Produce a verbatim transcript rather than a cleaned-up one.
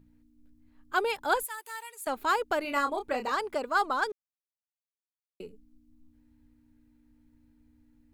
અમે અસાધારણ સફાઈ પરિણામો પ્રદાન કરવામાં